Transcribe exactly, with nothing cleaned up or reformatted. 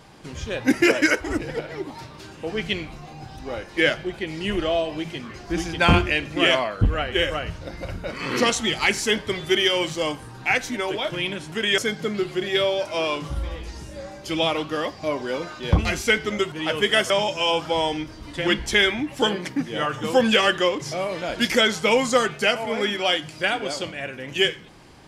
Oh, shit. Right. Yeah. But we can. Right. Yeah. We can mute all. We can. This we is can not N P R. Right. Right. Yeah. Right. Trust me, I sent them videos of. Actually, you know the what? Cleanest video. I sent them the video of Gelato Girl. Oh, really? Yeah. I sent them the. Videos I think I saw of um Tim? with Tim from Tim? Yard Goats. from Yard Goats. Oh, nice. Because those are definitely oh, like. That was that some editing. Yeah.